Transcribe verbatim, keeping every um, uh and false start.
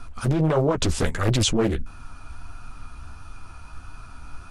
I didn't know what to think. I just waited.